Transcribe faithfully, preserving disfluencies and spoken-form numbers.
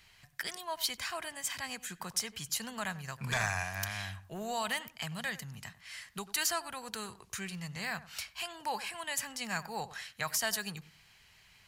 끊임없이 타오르는 사랑의 불꽃을 비추는 거라 믿었고요. 네. 오월은 에메랄드입니다. 녹조석으로도 불리는데요. 행복, 행운을 상징하고 역사적인